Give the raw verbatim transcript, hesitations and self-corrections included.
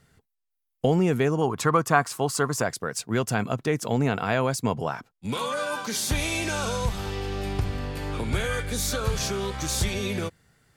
Only available with TurboTax full service experts. Real-time updates only on iOS mobile app. Moto Casino, American Social Casino.